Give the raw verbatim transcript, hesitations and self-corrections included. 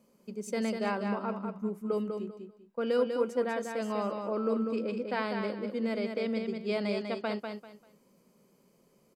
di Sénégal mo Abdou Diouf lomti ko Léopold Sédar Senghor o lomti e hitande ujunere temedde jeenayi e capan